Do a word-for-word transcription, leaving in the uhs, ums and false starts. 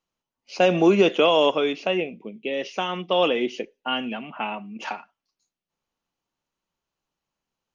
細妹約咗我去西營盤嘅三多利食晏飲下午茶